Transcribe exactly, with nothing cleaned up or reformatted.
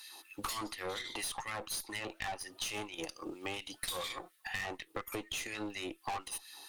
Gunther described Snell as a genial, mediocre, and perpetually on the